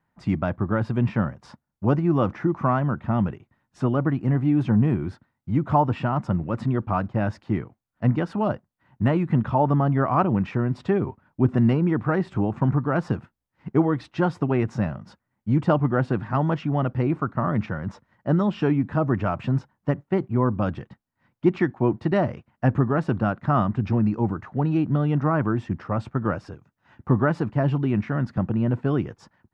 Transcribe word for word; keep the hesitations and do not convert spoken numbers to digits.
To you by Progressive Insurance. Whether you love true crime or comedy, celebrity interviews or news, you call the shots on what's in your podcast queue. And guess what? Now you can call them on your auto insurance too with the Name Your Price tool from Progressive. It works just the way it sounds. You tell Progressive how much you want to pay for car insurance, and they'll show you coverage options that fit your budget. Get your quote today at Progressive dot com to join the over twenty-eight million drivers who trust Progressive. Progressive Casualty Insurance Company and Affiliates.